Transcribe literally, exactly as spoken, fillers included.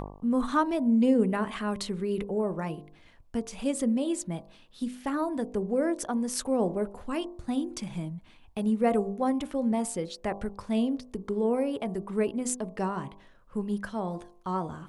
Muhammad knew not how to read or write, but to his amazement, he found that the words on the scroll were quite plain to him, and he read a wonderful message that proclaimed the glory and the greatness of God, whom he called Allah.